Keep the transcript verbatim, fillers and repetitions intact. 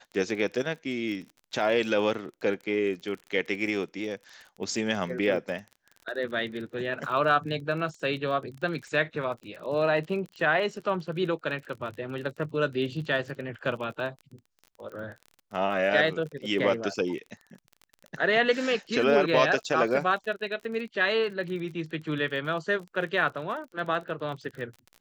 जैसे कहते हैं ना कि चाय लवर करके जो कैटेगरी होती है, उसी में हम भी बिल्कुल। आते हैं। अरे भाई बिल्कुल यार, और आपने एकदम ना सही जवाब, एकदम एग्जैक्ट जवाब दिया। और आई थिंक चाय से तो हम सभी लोग कनेक्ट कर पाते हैं, मुझे लगता है पूरा देश ही चाय से कनेक्ट कर पाता है। और हाँ यार, चाय तो फिर ये क्या ही बात तो बात है। सही है। अरे यार लेकिन मैं एक चीज चलो भूल यार, गया बहुत यार, अच्छा आपसे लगा। बात करते करते मेरी चाय लगी हुई थी इस पे चूल्हे पे, मैं उसे करके आता हूँ। हाँ? मैं बात करता हूँ आपसे फिर।